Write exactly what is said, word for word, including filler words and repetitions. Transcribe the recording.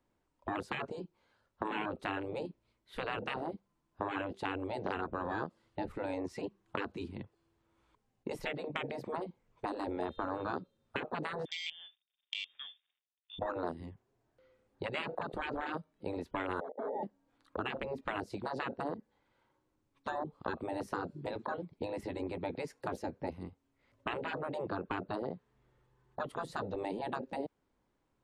और साथ ही हमारा उच्चारण में सुधरता है, हमारे उच्चारण में धारा प्रवाह या फ्लुएंसी आती है। इस रीडिंग प्रैक्टिस में पहले मैं पढ़ूंगा, आपको ध्यान से बोलना है। यदि आपको थोड़ा थोड़ा इंग्लिश पढ़ना आता है और आप इंग्लिश पढ़ना सीखना चाहते हैं तो आप मेरे साथ बिल्कुल इंग्लिश रीडिंग की प्रैक्टिस कर सकते हैं। परंतु आप रीडिंग कर पाते हैं, कुछ कुछ शब्द में ही अटकते हैं,